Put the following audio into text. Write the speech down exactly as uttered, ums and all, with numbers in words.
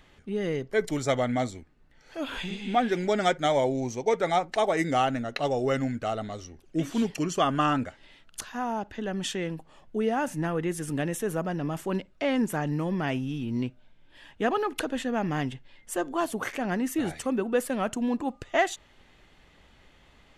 Yebo. Egculisa abantu Mazulu. Manje ngibona ngathi nawe awuzwa kodwa ngaxakwa ingane ngaxakwa wena umdala Mazulu. Ufuna ukugculiswa amanga. Cha phela Mshengo, uyazi nawe lezi zingane sezaba namafoni enza noma yini. Yabona ubuchwepheshe bamanje sebukwazi ukuhlanganisa izithombe kube sengathi umuntu uphesha